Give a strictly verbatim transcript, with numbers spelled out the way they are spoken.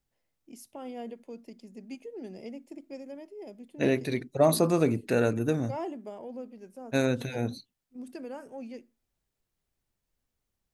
İspanya ile Portekiz'de bir gün mü ne? Elektrik verilemedi ya. Bütün ülke Elektrik Fransa'da da gitti herhalde değil mi? galiba olabilir. Zaten Evet, işte evet. muhtemelen o ya-